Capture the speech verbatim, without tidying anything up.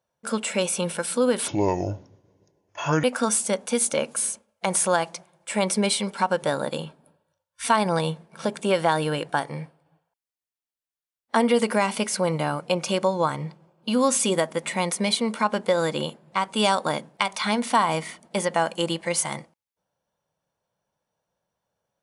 particle tracing for fluid flow, particle statistics, and select transmission probability. Finally, click the Evaluate button. Under the graphics window in Table one, you will see that the transmission probability at the outlet at time five is about eighty percent.